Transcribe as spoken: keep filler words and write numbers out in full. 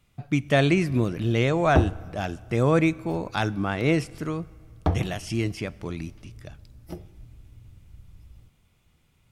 Capitalismo, leo al, al teórico, al maestro de la ciencia política.